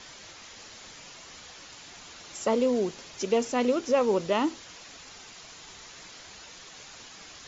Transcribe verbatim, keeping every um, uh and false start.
салют тебя салют зовут да